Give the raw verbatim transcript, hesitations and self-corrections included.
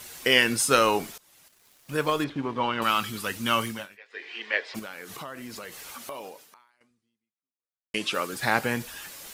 And so they have all these people going around. He was like, no, he met, I guess like, he met some guy at parties. Like, oh, I'm nature, all this happened.